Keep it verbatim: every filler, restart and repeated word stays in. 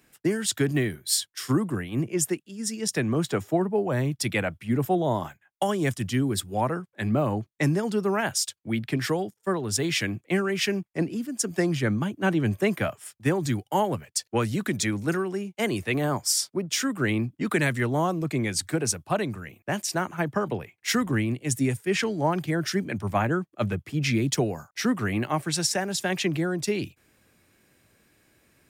There's good news. TruGreen is the easiest and most affordable way to get a beautiful lawn. All you have to do is water and mow, and they'll do the rest. Weed control, fertilization, aeration, and even some things you might not even think of. They'll do all of it, while you can do literally anything else. With TruGreen, you can have your lawn looking as good as a putting green. That's not hyperbole. TruGreen is the official lawn care treatment provider of the P G A Tour. TruGreen offers a satisfaction guarantee.